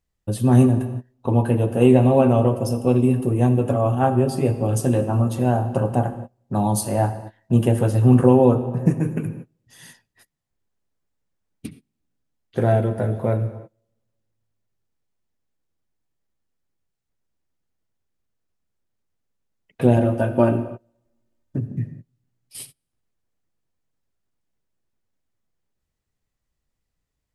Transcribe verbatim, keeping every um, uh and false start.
Entonces imagínate, como que yo te diga, no, bueno, ahora paso todo el día estudiando, trabajando, y después salir la noche a trotar. No, o sea, ni que fueses un robot. Claro, tal cual. Claro, tal cual.